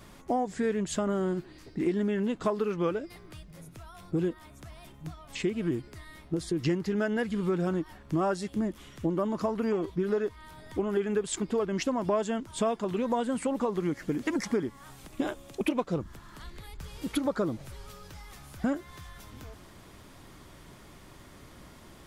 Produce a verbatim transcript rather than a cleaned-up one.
Aferin sana. Bir elini elini kaldırır böyle. Böyle şey gibi, nasıl centilmenler gibi böyle hani nazik mi ondan mı kaldırıyor? Birileri onun elinde bir sıkıntı var demişti ama bazen sağa kaldırıyor, bazen solu kaldırıyor küpeli. Değil mi küpeli? Ya otur bakalım. Otur bakalım. Ha?